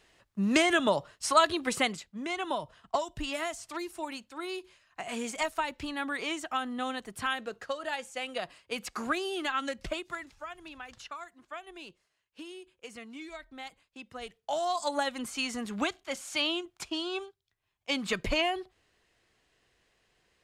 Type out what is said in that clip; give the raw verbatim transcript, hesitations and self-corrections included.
minimal. Slugging percentage, minimal. O P S, three forty-three. His F I P number is unknown at the time, but Kodai Senga, it's green on the paper in front of me, my chart in front of me. He is a New York Met. He played all eleven seasons with the same team in Japan.